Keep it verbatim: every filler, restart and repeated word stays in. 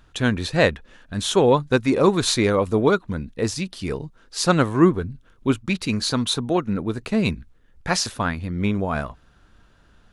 turned his head, and saw that the overseer of the workmen, Ezekiel, son of Reuben, was beating some subordinate with a cane, pacifying him meanwhile.